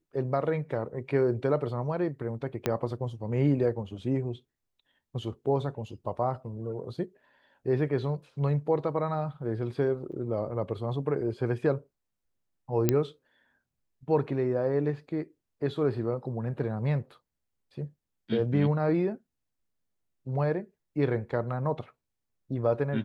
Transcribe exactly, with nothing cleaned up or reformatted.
él va a reencarnar, que entonces la persona muere y pregunta que qué va a pasar con su familia, con sus hijos, con su esposa, con sus papás, con lo así. Y dice que eso no importa para nada, es el ser, la, la persona supre- celestial o Dios, porque la idea de él es que eso le sirva como un entrenamiento, ¿sí? Entonces vive Ujú, una vida, muere y reencarna en otra. Y va a tener